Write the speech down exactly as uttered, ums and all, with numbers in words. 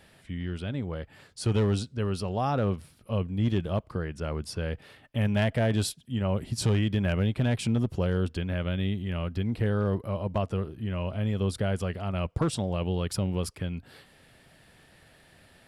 few years anyway. So there was there was a lot of of needed upgrades, I would say. And that guy just, you know, he, so he didn't have any connection to the players, didn't have any, you know, didn't care about the, you know, any of those guys like on a personal level, like some of us can